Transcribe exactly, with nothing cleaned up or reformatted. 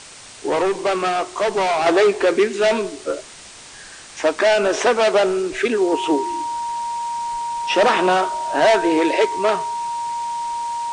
وربما قضى عليك بالذنب فكان سببا في الوصول. شرحنا هذه الحكمة